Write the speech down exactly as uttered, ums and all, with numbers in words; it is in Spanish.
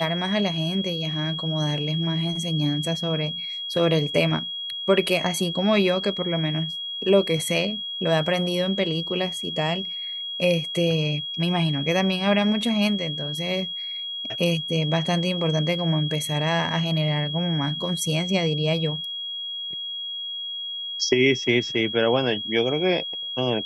más a la gente y ajá, como darles más enseñanza sobre, sobre el tema. Porque así como yo, que por lo menos lo que sé, lo he aprendido en películas y tal, este, me imagino que también habrá mucha gente, entonces, este, es bastante importante como empezar a, a generar como más conciencia, diría yo. Sí, sí, sí, pero bueno, yo creo que en el